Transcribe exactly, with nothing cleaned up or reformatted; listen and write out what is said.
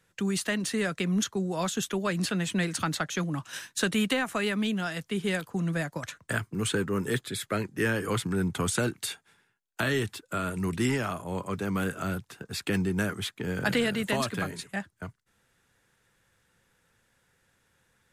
du er i stand til at gennemskue også store internationale transaktioner. Så det er derfor, jeg mener, at det her kunne være godt. Ja, nu sagde du en estisk bank, det er jo også med den trods alt ejet af Nordea, og, og dermed et skandinavisk uh, og det her, det er Danske Bank, ja. ja.